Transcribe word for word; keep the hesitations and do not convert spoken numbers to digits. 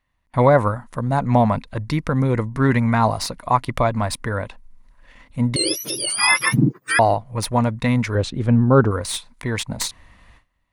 However, from that moment, a deeper mood of brooding malice occupied my spirit. Indeed, all was one of dangerous, even murderous, fierceness.